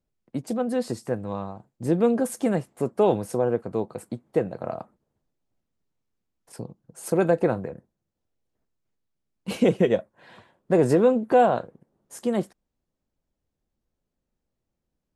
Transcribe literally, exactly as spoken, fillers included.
一番重視してんのは、自分が好きな人と結ばれるかどうか一点だから、そう、それだけなんだよね。いやいやいや、だから自分が好きな人